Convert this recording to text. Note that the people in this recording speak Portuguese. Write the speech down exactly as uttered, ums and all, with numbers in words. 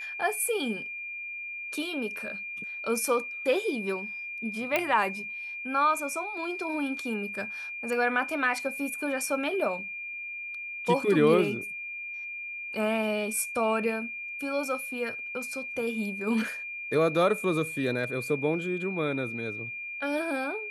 Assim, química, eu sou terrível, de verdade. Nossa, eu sou muito ruim em química. Mas agora matemática, física eu já sou melhor. Que Português, curioso. é, história, filosofia, eu sou terrível. Eu adoro filosofia, né? Eu sou bom de, de humanas mesmo. Aham.